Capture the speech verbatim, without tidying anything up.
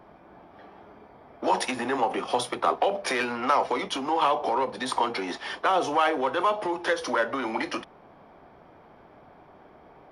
What is the name of the hospital? Up till now, for you to know how corrupt this country is. That's why whatever protest we are doing, we need to